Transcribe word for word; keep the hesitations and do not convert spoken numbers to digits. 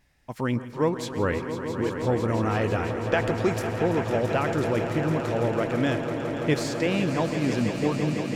offering throat spray with povidone iodine. That completes the protocol doctors like Peter McCullough recommend. If staying healthy is important,